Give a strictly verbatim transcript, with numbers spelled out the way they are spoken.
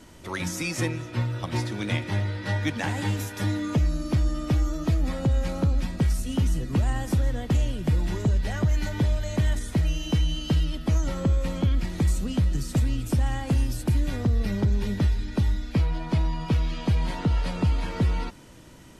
Three season comes to an end. Good night.